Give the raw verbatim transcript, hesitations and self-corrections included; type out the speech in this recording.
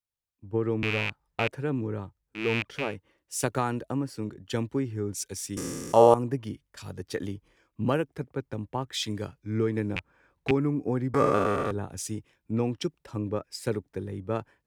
ꯕꯣꯔꯣꯃꯨꯔꯥ, ꯑꯊꯔꯥꯃꯨꯔꯥ, ꯂꯣꯡꯊ꯭ꯔꯥꯏ, ꯁꯈꯥꯟ ꯑꯃꯁꯨꯡ ꯖꯝꯄꯨꯏ ꯍꯤꯜꯁ ꯑꯁꯤ ꯑꯋꯥꯡꯗꯒꯤ ꯈꯥꯗ ꯆꯠꯂꯤ꯫ ꯃꯔꯛ ꯊꯠꯄ ꯇꯝꯄꯥꯛꯁꯤꯡꯒ ꯂꯣꯏꯅꯅ ꯀꯣꯅꯨꯡ ꯑꯣꯏꯔꯤꯕ ꯑꯒꯔꯇꯂꯥ ꯑꯁꯤ ꯅꯣꯡꯆꯨꯞ ꯊꯪꯕ ꯁꯔꯨꯛꯇ ꯂꯩꯕ